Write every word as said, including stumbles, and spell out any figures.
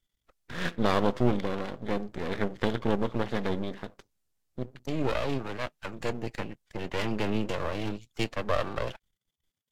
ده على طول ده لا بجد يعني احنا بنتهيألي كنا بناكل واحنا نايمين حتى. ايوه ايوه، لا بجد كانت كانت ايام جميله، وايام تيتا بقى الله يرحمها.